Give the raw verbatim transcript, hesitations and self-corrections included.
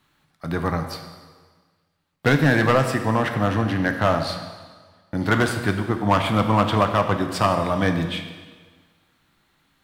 adevărați. Prietenii adevărați îi cunoști când ajungi în necaz. Când trebuie să te ducă cu mașina până la acela capăt de țară, la medici.